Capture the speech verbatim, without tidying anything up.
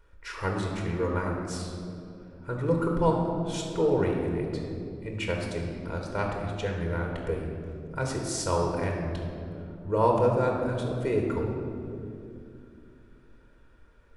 transitory romance, and look upon story in it, interesting as that is generally allowed to be, as its sole end, rather than as a vehicle